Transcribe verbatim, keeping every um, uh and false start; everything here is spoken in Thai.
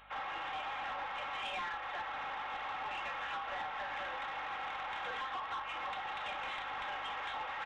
พยายามจะคุยกับเขาแล้วแต่คือคือถ้าเขาตอบเองว่าเขาเขียนเนี่ยคือเขา